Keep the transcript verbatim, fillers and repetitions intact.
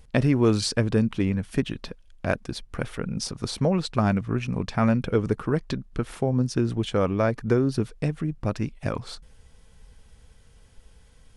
and he was evidently in a fidget at this preference of the smallest line of original talent over the corrected performances which are like those of everybody else.